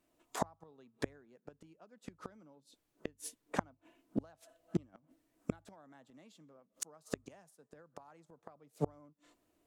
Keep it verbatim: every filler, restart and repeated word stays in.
properly bury it. But the other two criminals, it's kind of left, you know, not to our imagination, but for us to guess that their bodies were probably thrown